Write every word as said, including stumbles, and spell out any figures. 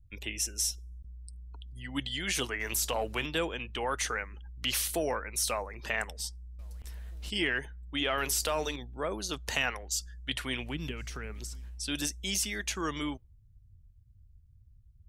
pieces. You would usually install window and door trim before installing panels. Here, we are installing rows of panels between window trims, so it is easier to remove